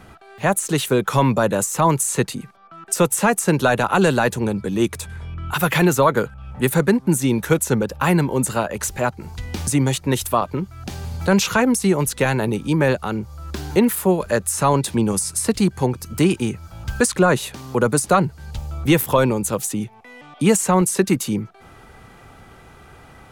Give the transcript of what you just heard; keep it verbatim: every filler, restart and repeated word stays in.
Herzlich willkommen bei der Sound City. Zurzeit sind leider alle Leitungen belegt. Aber keine Sorge, wir verbinden Sie in Kürze mit einem unserer Experten. Sie möchten nicht warten? Dann schreiben Sie uns gerne eine E-Mail an info at sound dash city punkt de. Bis gleich oder bis dann. Wir freuen uns auf Sie. Ihr Sound City Team.